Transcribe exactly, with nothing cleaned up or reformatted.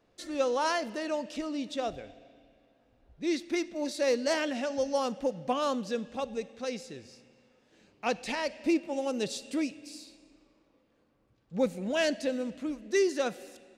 alive, they don't kill each other. These people say La ilaha illallah and put bombs in public places, attack people on the streets with wanton and proof. These are